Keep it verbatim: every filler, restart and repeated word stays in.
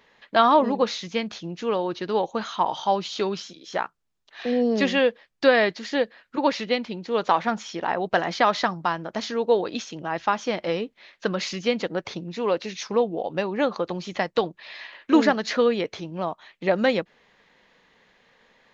然后如果嗯时间停住了，我觉得我会好好休息一下。就嗯是对，就是如果时间停住了，早上起来我本来是要上班的，但是如果我一醒来发现，诶，怎么时间整个停住了？就是除了我没有任何东西在动，路上嗯的车也停了，人们也